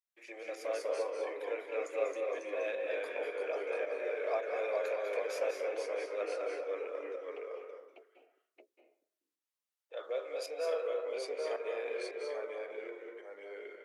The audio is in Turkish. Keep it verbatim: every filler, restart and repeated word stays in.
Birbirine sahip olan ülkeler biraz daha birbirine yakın oluyorlar. Aynı vatandaşlar sayesinde ya ben mesela ben mesela yani yani